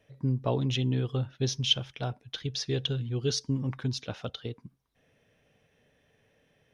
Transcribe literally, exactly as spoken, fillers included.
Bauingenieure, Wissenschaftler, Betriebswirte, Juristen und Künstler vertreten.